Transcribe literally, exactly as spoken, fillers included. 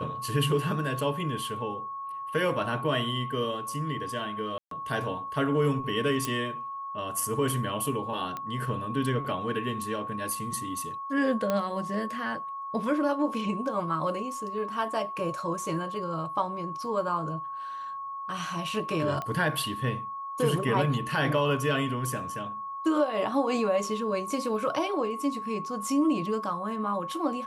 呃，只是说他们在招聘的时候，非要把它冠以一个经理的这样一个 title。他如果用别的一些呃词汇去描述的话，你可能对这个岗位的认知要更加清晰一些。是的，我觉得他，我不是说他不平等嘛，我的意思就是他在给头衔的这个方面做到的，哎，还是给对，了，不太匹配，就对，是给了不太匹配。你太高的这样一种想象。对，然后我以为其实我一进去，我说，哎，我一进去可以做经理这个岗位吗？我这么厉害。